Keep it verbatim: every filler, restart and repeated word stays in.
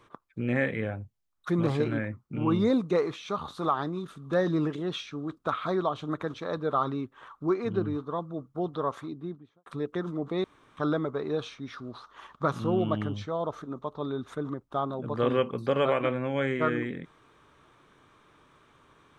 في النهائي يعني. في ماتش النهائي، النهائي. امم. ويلجأ الشخص العنيف ده للغش والتحايل عشان ما كانش قادر عليه، وقدر امم. يضربه ببودرة في ايديه بشكل غير مباشر، خلاه ما بقاش يشوف. بس هو ما كانش امم. يعرف ان بطل الفيلم بتاعنا وبطل اتدرب القصة اتدرب على بتاعتنا ان هو كان. ي...